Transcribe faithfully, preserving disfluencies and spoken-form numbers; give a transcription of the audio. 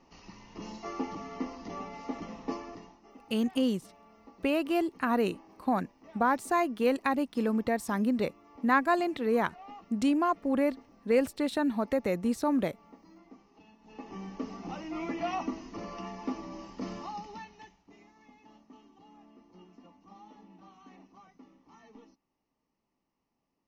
N H ᱯᱮᱜᱮᱞ ᱟᱨᱮ ᱠᱷᱚᱱ ᱵᱟᱨᱥᱟᱭ ᱜᱮᱞ ᱟᱨᱮ ᱠᱤᱞᱳᱢᱤᱴᱟᱨ ᱥᱟᱸᱜᱤᱧ ᱨᱮ ᱱᱟᱜᱟᱞᱮᱱᱰ ᱨᱮᱭᱟᱜ ᱰᱤᱢᱟᱯᱩᱨᱮᱨ ᱨᱮᱞ ᱥᱴᱮᱥᱚᱱ ᱦᱚᱛᱮᱛᱮ ᱫᱤᱥᱚᱢ ᱨᱮ